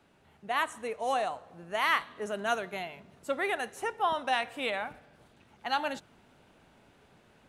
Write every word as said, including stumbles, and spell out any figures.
That's the oil. That is another game. So we're going to tip on back here, and I'm going to